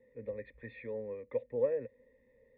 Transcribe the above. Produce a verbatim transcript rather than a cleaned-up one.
dans l'expression corporelle.